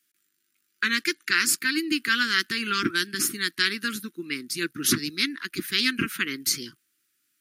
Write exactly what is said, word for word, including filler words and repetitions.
En aquest cas, cal indicar la data i l'òrgan destinatari dels documents i el procediment a què feien referència.